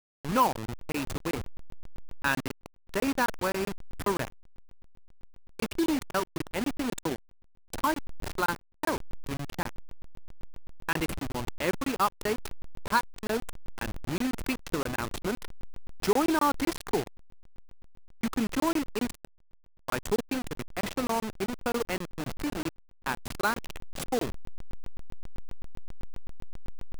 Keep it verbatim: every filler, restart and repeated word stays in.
non-pay to win, and it will stay that way forever. If you need help with anything at all, type slash help in chat. And if you want every update, patch note, and new feature announcement, join our Discord. You can join instantly by talking to the Echelon Info N P C at slash spawn.